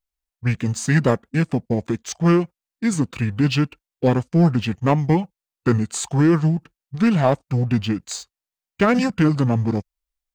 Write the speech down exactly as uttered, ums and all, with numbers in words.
We can say that if a perfect square is a three-digit or a four-digit number, then its square root will have two digits. Can you tell the number of